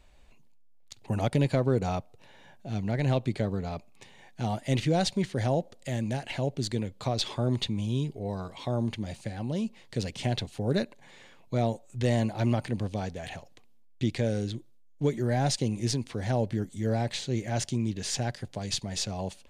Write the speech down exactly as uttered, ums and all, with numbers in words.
We're not going to cover it up. I'm not going to help you cover it up. Uh, and if you ask me for help and that help is going to cause harm to me or harm to my family because I can't afford it, well, then I'm not going to provide that help, because what you're asking isn't for help. You're, you're actually asking me to sacrifice myself